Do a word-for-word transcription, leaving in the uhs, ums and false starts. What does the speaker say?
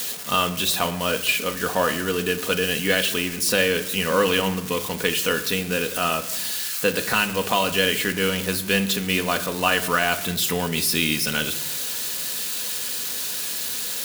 um, just how much of your heart you really did put in it. You actually even say, you know, early on in the book on page thirteen that it, uh, that the kind of apologetics you're doing has been to me like a life raft in stormy seas, and I just